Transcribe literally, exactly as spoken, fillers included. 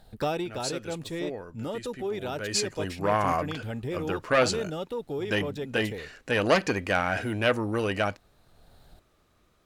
કારી કાર્યક્રમ છે, ન તો કોઈ રાજકીય પક્ષની ચૂંટણી ઢંઢેરો અને ન તો કોઈ પ્રોજેક્ટ છે. They elected a guy who never really got